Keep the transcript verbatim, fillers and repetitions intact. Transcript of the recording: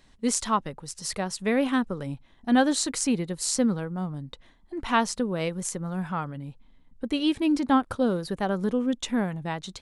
This topic was discussed very happily, and others succeeded of similar moment, and passed away with similar harmony. But the evening did not close without a little return of agitation.